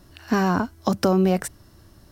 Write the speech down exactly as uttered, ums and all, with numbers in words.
a o tom, jak